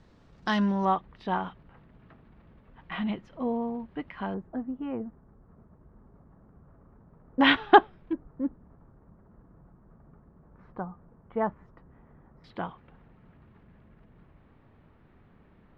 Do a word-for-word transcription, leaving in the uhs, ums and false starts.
I'm locked up. And it's all because of you. Stop. Just stop.